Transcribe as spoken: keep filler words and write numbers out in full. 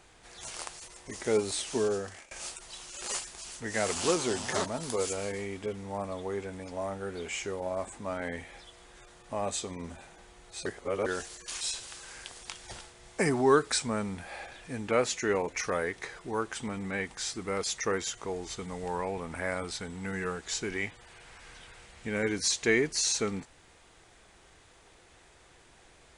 because we're we got a blizzard coming, but I didn't want to wait any longer to show off my awesome other a Worksman industrial trike. Worksman makes the best tricycles in the world and has in New York City, United States, and